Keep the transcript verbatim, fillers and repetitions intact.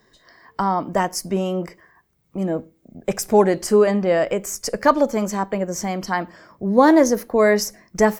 um, that's being, you know, exported to India. It's a couple of things happening at the same time. One is, of course, definitely